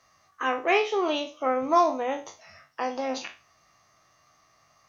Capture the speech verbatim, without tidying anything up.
I raised the lid for a moment, and then